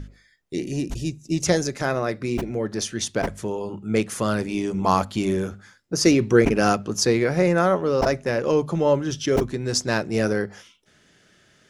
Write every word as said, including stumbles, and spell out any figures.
he he he tends to kind of like be more disrespectful, make fun of you, mock you. Let's say you bring it up. Let's say you go, hey, no, I don't really like that. Oh, come on, I'm just joking, this, and that, and the other.